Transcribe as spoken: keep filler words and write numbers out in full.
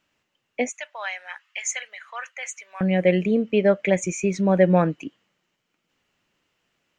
Este poema es el mejor testimonio del límpido clasicismo de Monti.